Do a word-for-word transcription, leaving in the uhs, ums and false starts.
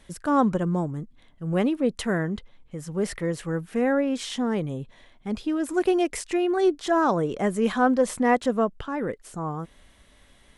was gone but a moment, and when he returned, his whiskers were very shiny, and he was looking extremely jolly as he hummed a snatch of a pirate song.